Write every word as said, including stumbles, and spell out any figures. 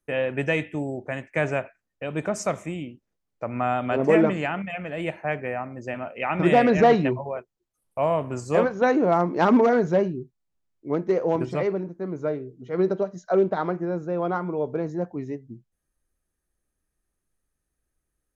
بدايته كانت كذا، بيكسر فيه. طب ما ما انا بقول تعمل لك، يا عم، اعمل اي حاجه يا عم، زي ما يا عم طب تعمل اعمل زي ما زيه. هو. اه اعمل بالظبط. زيه يا عم، يا عم اعمل زيه. وانت هو مش عيب بالظبط. ان انت تعمل زيه، مش عيب ان انت تروح تساله انت عملت ده ازاي وانا اعمل وربنا يزيدك ويزيدني.